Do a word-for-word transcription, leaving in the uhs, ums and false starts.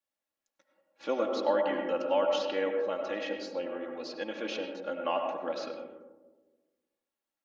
Phillips argued that large-scale plantation slavery was inefficient and not progressive.